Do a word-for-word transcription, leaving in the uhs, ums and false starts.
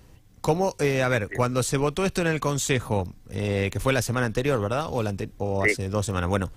¿Cómo? Eh, a ver, cuando se votó esto en el Consejo, eh, que fue la semana anterior, ¿verdad? O, la ante o sí. hace dos semanas. Bueno,